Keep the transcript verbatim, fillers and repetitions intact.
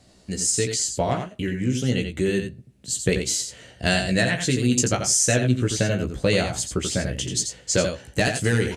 in the sixth spot, you're usually in a good space. Uh, and that actually leads to about seventy percent of the playoffs percentages. So that's very